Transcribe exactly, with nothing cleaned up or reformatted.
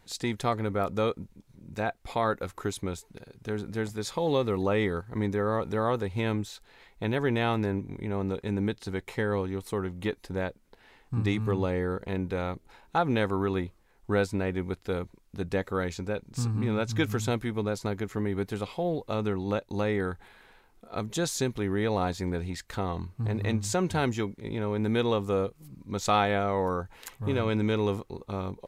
Steve, talking about th- that part of Christmas, there's there's this whole other layer. I mean, there are there are the hymns, and every now and then, you know, in the in the midst of a carol, you'll sort of get to that mm-hmm. deeper layer. And uh, I've never really resonated with the the decoration. That's mm-hmm. you know that's good mm-hmm. for some people. That's not good for me. But there's a whole other le- layer of just simply realizing that He's come. Mm-hmm. And and sometimes you'll you know in the middle of the Messiah, or right. you know in the middle of uh,